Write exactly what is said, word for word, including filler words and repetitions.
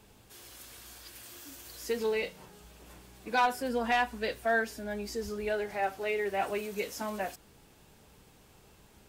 Sizzle it. You gotta sizzle half of it first and then you sizzle the other half later. That way you get some that's